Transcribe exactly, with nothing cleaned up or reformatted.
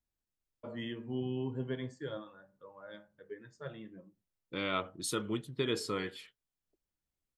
vivo reverenciando, né? Então é, é bem nessa linha mesmo. É, isso é muito interessante.